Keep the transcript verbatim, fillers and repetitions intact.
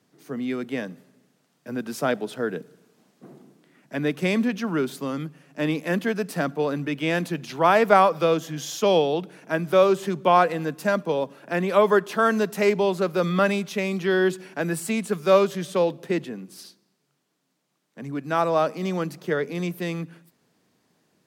from you again." And the disciples heard it. And they came to Jerusalem, and he entered the temple and began to drive out those who sold and those who bought in the temple. And he overturned the tables of the money changers and the seats of those who sold pigeons. And he would not allow anyone to carry anything